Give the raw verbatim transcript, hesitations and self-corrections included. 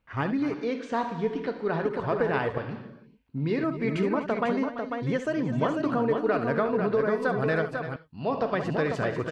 हामीले एकसाथ यतिका कुराहरू खपेर आए पनि मेरो पिठ्युमा तपाईले यसरी मन दुखाउने कुरा लगाउनु हुँदो रहेछ भनेर म तपाईसित रिसाएको छु।